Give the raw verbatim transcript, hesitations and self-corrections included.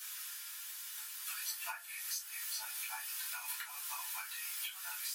So ist Planet X neben seinen leitenden Aufgaben auch weiterhin Journalist.